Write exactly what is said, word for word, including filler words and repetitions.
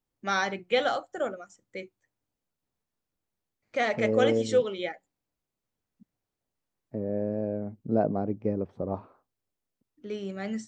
مع رجالة اكتر ولا مع ستات؟ ك ككواليتي آه شغل يعني. آه لا، مع رجالة بصراحة. ليه؟ مع ان